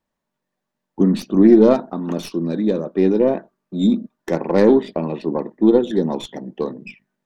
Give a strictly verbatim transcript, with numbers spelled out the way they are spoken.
Construïda amb maçoneria de pedra i carreus en les obertures i en els cantons.